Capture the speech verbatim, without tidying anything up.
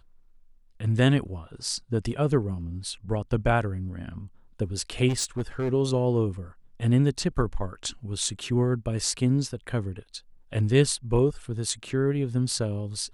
And then it was that the other Romans brought the battering ram that was cased with hurdles all over, and in the tipper part was secured by skins that covered it, and this both for the security of themselves